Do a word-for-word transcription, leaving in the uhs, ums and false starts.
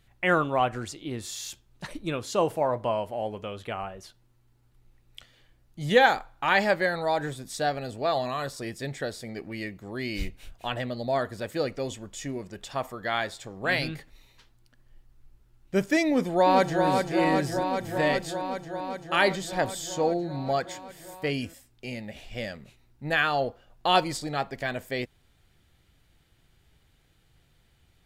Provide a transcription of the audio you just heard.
Aaron Rodgers is, you know, so far above all of those guys. Yeah, I have Aaron Rodgers at seven as well, and honestly, it's interesting that we agree on him and Lamar because I feel like those were two of the tougher guys to rank. Mm-hmm. The thing with Rodgers Rod, is Rod, that Rod, Rod, Rod, I just have so much faith in him. Now, obviously not the kind of faith